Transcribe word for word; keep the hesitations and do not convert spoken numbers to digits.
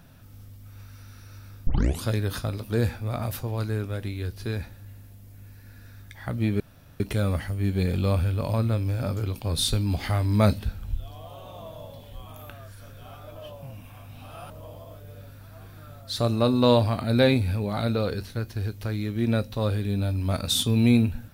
خير خلقه وأفضل بريته حبيبك وحبيب إله العالم أبي القاسم محمد صلى الله عليه وعلى إثرته الطيبين الطاهرين المعصومين